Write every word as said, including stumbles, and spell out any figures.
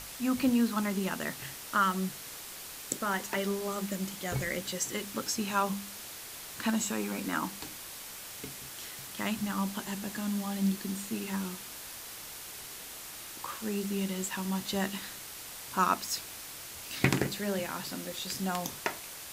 you can use one or the other. Um, but I love them together. It just, it looks, see how, kind of show you right now. Okay, now I'll put Epic on one and you can see how crazy it is, how much it pops. It's really awesome. There's just no